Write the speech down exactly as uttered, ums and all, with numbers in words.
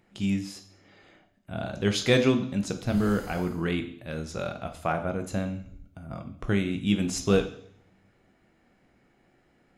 Yankees. Uh, they're scheduled in September. I would rate as a, a five out of ten. Um, pretty even split.